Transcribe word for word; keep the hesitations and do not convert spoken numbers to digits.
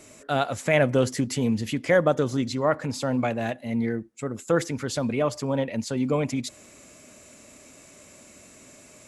uh, a fan of those two teams. If you care about those leagues, you are concerned by that, and you're sort of thirsting for somebody else to win it. And so you go into each